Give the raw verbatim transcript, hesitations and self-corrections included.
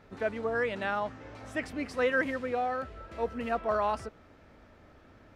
in February, and now six weeks later, here we are opening up our awesome